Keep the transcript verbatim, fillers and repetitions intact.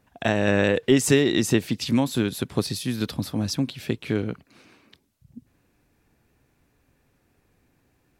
Euh, et, c'est, et c'est effectivement ce, ce processus de transformation qui fait que